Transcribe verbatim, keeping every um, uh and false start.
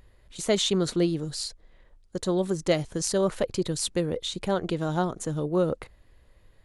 She says she must leave us, that her lover's death has so affected her spirit she can't give her heart to her work.